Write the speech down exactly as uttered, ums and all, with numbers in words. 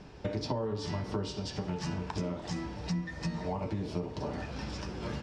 Guitar is my first instrument, and uh, I want to be a fiddle player.